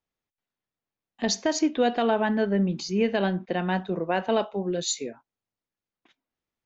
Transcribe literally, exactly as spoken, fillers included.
Està situat a la banda de migdia de l'entramat urbà de la població.